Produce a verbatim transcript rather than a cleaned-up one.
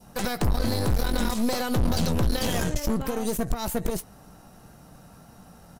मेरा नंबर तो शूट करूँ जैसे पास है